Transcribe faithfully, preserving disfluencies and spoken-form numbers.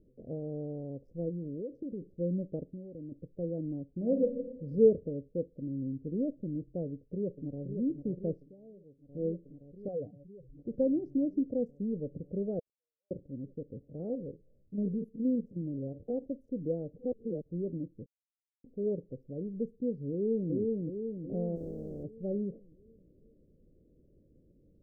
в свою очередь, своему партнеру на постоянной основе жертвовать собственными интересами, ставить крест на развитие и таща его в свой шалаш. И, конечно, очень красиво прикрывать жертвенность этой фразой, но действительно ли отказ от себя, отказ от потребностей, комфорта, своих достижений, э, своих